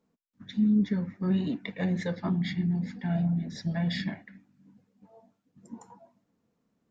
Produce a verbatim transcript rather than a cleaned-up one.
Change of weight as a function of time is measured.